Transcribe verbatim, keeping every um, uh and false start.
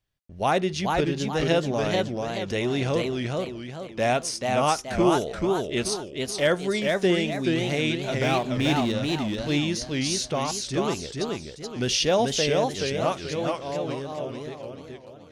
Why did you Why put did it in the headline? headline? Daily Hope. Daily Hope. That's, That's not cool. cool. It's it's everything, everything we hate, hate about, about media. media. Please, please stop, stop doing it. Doing it. Michelle, Michelle Fan is not going all in.